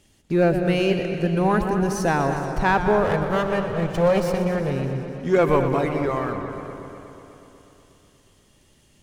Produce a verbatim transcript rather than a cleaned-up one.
You have made the north and the south. Tabor and Hermon rejoice in your name. You have a mighty arm.